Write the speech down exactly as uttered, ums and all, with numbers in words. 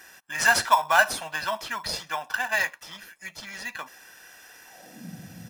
Les ascorbates sont des antioxydants très réactifs utilisés comme